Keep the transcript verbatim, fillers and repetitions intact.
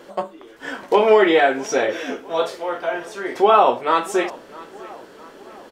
What more do you have to say? What's four times three? Twelve, not six.